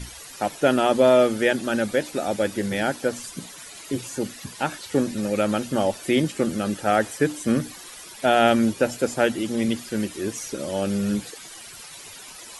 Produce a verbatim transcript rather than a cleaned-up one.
Habe dann aber während meiner Bachelorarbeit gemerkt, dass ich so acht Stunden oder manchmal auch zehn Stunden am Tag sitzen, ähm, dass das halt irgendwie nichts für mich ist. Und